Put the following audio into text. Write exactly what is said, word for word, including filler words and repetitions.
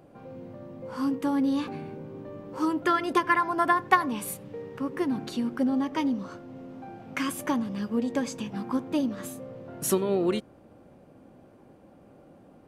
本当に本当に宝物だったんです。僕の記憶の中にもかすかな名残として残っています。その折